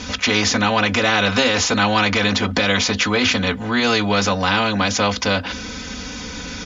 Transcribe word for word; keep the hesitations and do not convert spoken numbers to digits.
Jason, I want to get out of this and I want to get into a better situation. It really was allowing myself to